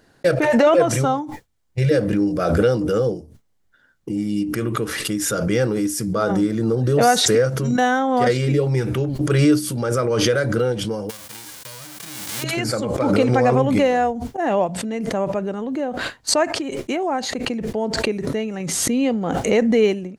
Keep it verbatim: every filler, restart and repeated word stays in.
Perdeu a Ele abriu, noção. ele abriu um bar grandão e, pelo que eu fiquei sabendo, esse bar Ah, dele não deu eu acho que. certo, Não, eu que aí acho ele que. aumentou o preço, mas a loja era grande, numa rua que ele estava Isso, porque ele pagando um pagava aluguel. aluguel. É óbvio, né? Ele estava pagando aluguel. Só que eu acho que aquele ponto que ele tem lá em cima é dele.